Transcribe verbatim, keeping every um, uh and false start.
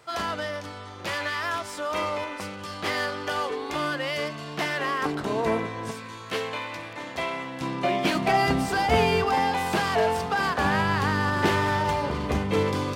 Loving and our souls and no money and our coats. You can say we're satisfied.